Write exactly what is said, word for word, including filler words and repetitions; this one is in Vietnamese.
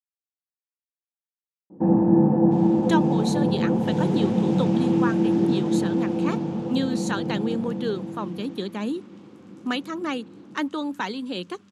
Trong hồ sơ dự án phải có nhiều thủ tục liên quan đến nhiều sở ngành khác như Sở Tài nguyên Môi trường, Phòng cháy chữa cháy. Mấy tháng nay, anh Tuân phải liên hệ các